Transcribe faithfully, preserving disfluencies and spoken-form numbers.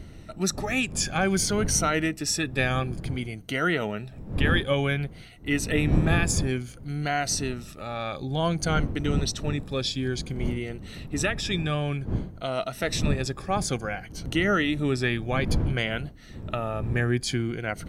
It was great. I was so excited to sit down with comedian Gary Owen. Gary Owen is a massive, massive, uh, long time, been doing this twenty plus years comedian. He's actually known uh, affectionately as a crossover act. Gary, who is a white man, uh, married to an African